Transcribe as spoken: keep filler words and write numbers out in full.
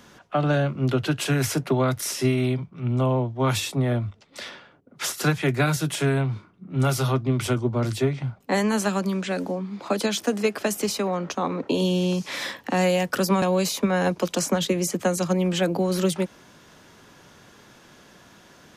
ale dotyczy sytuacji no właśnie w strefie Gazy, czy na zachodnim brzegu bardziej? Na zachodnim brzegu, chociaż te dwie kwestie się łączą i jak rozmawiałyśmy podczas naszej wizyty na zachodnim brzegu z ludźmi,